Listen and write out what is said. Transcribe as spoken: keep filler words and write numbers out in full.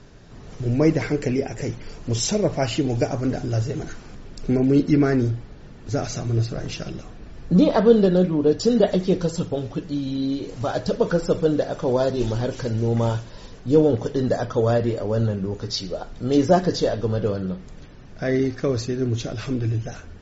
mu mai da hankali a kai, mu sarrafa shi, mu ga abin da Allah zai mana, kuma mun imani za a samu nasara insha Allah. Ni abin da na lura tun da ake kasafin kuɗi ba a taɓa kasafin da aka ware mu harkar noma yawan kuɗin da aka ware a wannan lokaci ba. Me za ka ce a game da wannan? Ai kawai sai dai mu ci alhamdulillah.